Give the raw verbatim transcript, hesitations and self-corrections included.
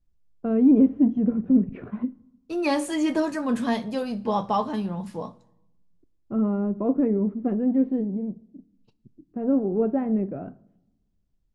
呃，一年四季都这么穿。一年四季都这么穿，就是薄薄款羽绒服。呃，薄款羽绒服，反正就是一，反正我我在那个